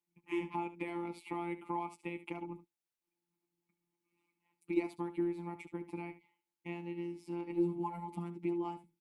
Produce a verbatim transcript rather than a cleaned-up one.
Hyundai Asteroid Cross Dave Gettleman. Yes, Mercury is in retrograde today, and it is uh, it is a wonderful time to be alive.